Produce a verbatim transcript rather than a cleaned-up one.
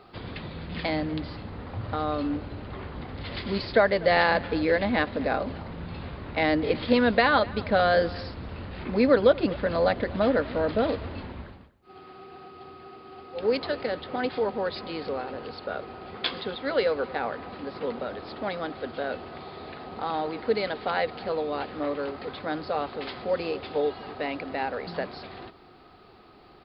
And um, we started that a year and a half ago. And it came about because we were looking for an electric motor for our boat. We took a twenty-four horse diesel out of this boat, which was really overpowered for this little boat. It's a twenty-one foot boat. Uh, we put in a five kilowatt motor, which runs off of forty-eight volt bank of batteries. That's